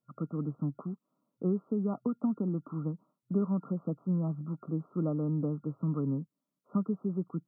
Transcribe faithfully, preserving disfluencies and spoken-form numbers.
autour de son cou et essaya autant qu'elle le pouvait de rentrer sa tignasse bouclée sous la laine beige de son bonnet, sans que ses écouteurs